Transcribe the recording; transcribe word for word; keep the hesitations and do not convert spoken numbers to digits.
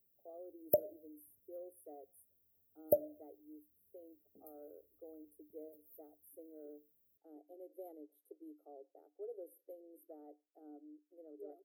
qualities or even skill sets um, that you think are going to give that singer uh, an advantage to be called back? What are those things that, um, you know, yeah.